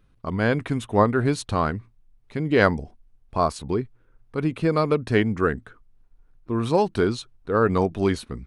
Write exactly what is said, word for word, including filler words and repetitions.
A man can squander his time, can gamble, possibly, but he cannot obtain drink. The result is there are no policemen.